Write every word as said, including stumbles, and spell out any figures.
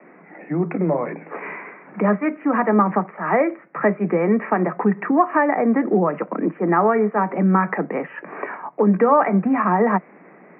Guten Morgen. Der Sitio hat einmal verzahlt, Präsident von der Kulturhalle in den Orion, genauer gesagt im Mackebesch. Und da in die Halle hat